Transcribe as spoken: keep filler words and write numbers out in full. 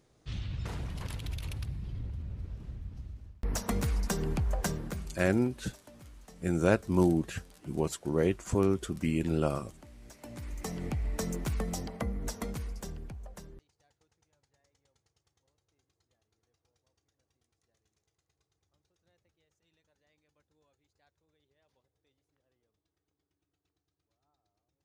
And in that mood, he was grateful to be in love.